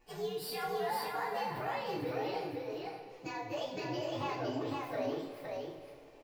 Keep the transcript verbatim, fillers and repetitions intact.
You show up on that praying, praying, now they didn't have a week free.